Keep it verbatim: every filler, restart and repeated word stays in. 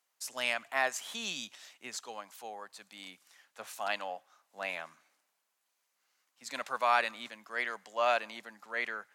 Lamb as he is going forward to be the final lamb. He's going to provide an even greater blood, an even greater